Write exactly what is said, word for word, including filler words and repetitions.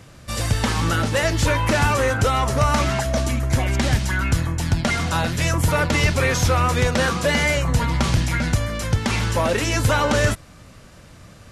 На день чекали довго, а він собі прийшов і не день. Порізали